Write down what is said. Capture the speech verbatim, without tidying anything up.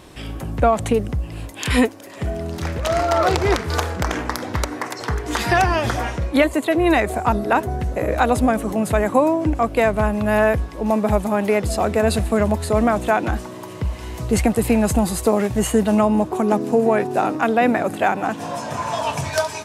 Dåtid. Hjälteträningen är för alla. Alla som har en funktionsvariation och även om man behöver ha en ledsagare så får de också vara med och träna. Det ska inte finnas någon som står vid sidan om och kollar på utan alla är med och tränar.